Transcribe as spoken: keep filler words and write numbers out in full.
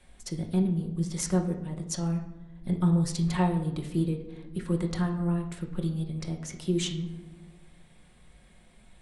to the enemy was discovered by the Tsar and almost entirely defeated before the time arrived for putting it into execution.